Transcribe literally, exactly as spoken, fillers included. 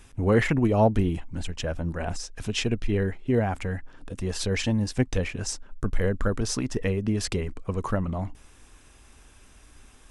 Where should we all be, Mister Chaffanbrass, if it should appear hereafter that the assertion is fictitious, prepared purposely to aid the escape of a criminal?